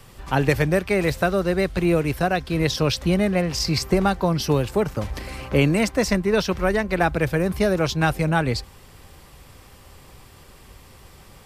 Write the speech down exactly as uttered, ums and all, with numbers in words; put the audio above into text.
al defender que el Estado debe priorizar a quienes sostienen el sistema con su esfuerzo. En este sentido, subrayan que la preferencia de los nacionales